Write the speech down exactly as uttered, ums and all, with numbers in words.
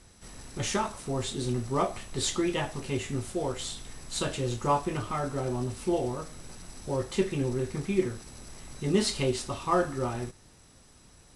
A shock force is an abrupt, discrete application of force, such as dropping a hard drive on the floor or tipping over the computer. In this case, the hard drive